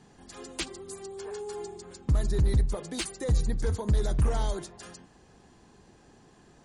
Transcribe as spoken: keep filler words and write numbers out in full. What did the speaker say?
Manje nilipa big stage niperformela crowd.